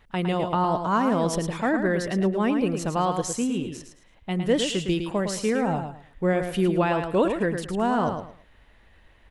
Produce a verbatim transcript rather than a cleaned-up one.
I know all isles and harbors and the windings of all the seas. And this should be Corcyra, where a few wild goat herds dwell.